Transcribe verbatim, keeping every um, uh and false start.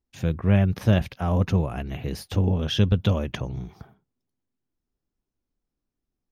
für Grand Theft Auto eine historische Bedeutung.